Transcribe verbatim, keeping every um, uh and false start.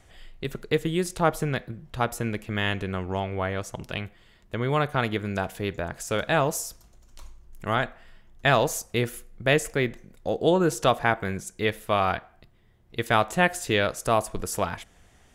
If, if a user types in, the, types in the command in a wrong way or something, then we want to kind of give them that feedback. So else, right? Else, if basically all this stuff happens if, uh, if our text here starts with a slash.